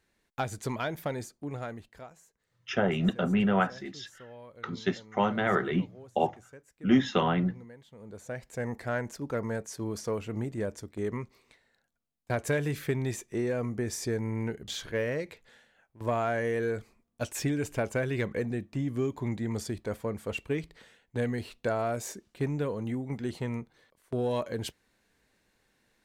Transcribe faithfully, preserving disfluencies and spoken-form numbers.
Also zum einen fand ich es unheimlich krass. Chain amino acids consist primarily of leucine. Unter sechzehn keinen Zugang mehr zu Social Media zu geben. Tatsächlich finde ich es eher ein bisschen schräg, weil erzielt es tatsächlich am Ende die Wirkung, die man sich davon verspricht, nämlich dass Kinder und Jugendlichen vor